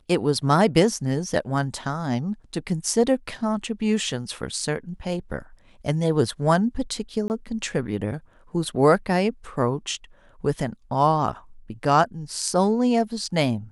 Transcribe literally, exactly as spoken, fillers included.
It was my business at one time to consider contributions for a certain paper, and there was one particular contributor whose work I approached with an awe begotten solely of his name.